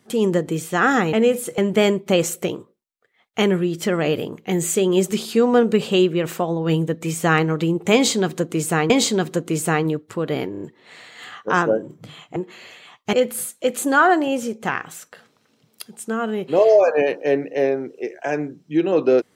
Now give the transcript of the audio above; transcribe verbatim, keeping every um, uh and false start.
the design, and it's and then testing and reiterating and seeing, is the human behavior following the design or the intention of the design, intention of the design you put in. Um, right. and, and it's it's not an easy task. It's not an, no, and and and and you know the